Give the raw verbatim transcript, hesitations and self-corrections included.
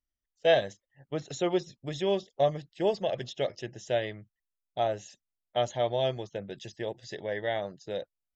Fairs. Was so was was yours? Um, yours might have been structured the same as as how mine was then, but just the opposite way round. That